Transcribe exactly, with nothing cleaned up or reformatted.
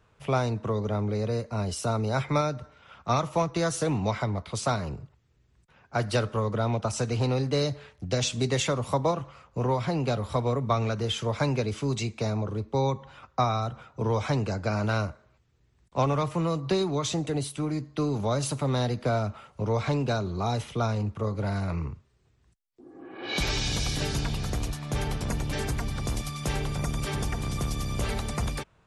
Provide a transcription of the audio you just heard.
flying programme ले रहे आए सामी अहमद और फोतिया से मोहम्मद हुसैन अज्जर प्रोग्राम मुतसदिहिन उल्दे देश विदेशर खबर रोहिंग्यार खबर Bangladesh Rohingya refugee camp report और रोहिंग्या गाना অনুরফুনদ্দে Washington studio to voice of America Rohingya lifeline programme